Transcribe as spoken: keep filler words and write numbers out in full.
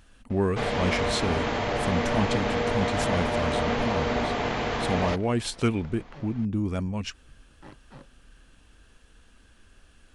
worth, I should say, from twenty to twenty-five thousand pounds. So my wife's little bit wouldn't do them much